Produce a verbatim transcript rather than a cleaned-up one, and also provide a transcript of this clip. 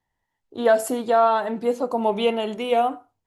y así ya empiezo como bien el día.